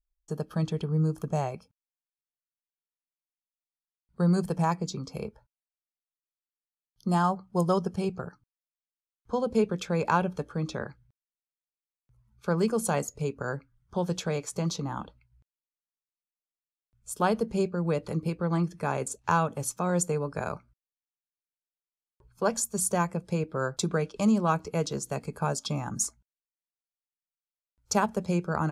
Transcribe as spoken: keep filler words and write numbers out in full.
to the printer to remove the bag. Remove the packaging tape. Now we'll load the paper. Pull the paper tray out of the printer. For legal size paper, pull the tray extension out. Slide the paper width and paper length guides out as far as they will go. Flex the stack of paper to break any locked edges that could cause jams. Tap the paper on